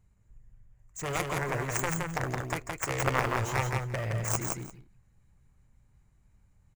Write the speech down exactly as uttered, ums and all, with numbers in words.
這個離婚道德的這位看病是